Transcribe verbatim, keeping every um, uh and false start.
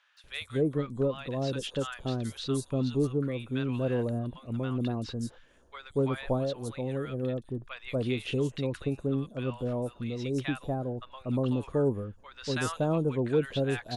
Vagrant brook glide at such times through some bosom of green meadowland among the mountains, where the quiet was only interrupted by the occasional tinkling of a bell from the lazy cattle among the clover, or the sound of a woodcutter's